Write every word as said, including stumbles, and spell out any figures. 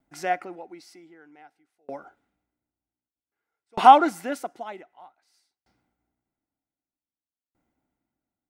exactly what we see here in Matthew four. So how does this apply to us?